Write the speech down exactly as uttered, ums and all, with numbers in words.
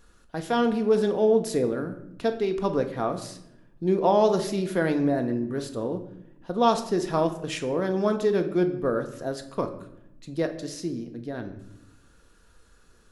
I found he was an old sailor, kept a public house, knew all the seafaring men in Bristol, had lost his health ashore, and wanted a good berth as cook to get to sea again.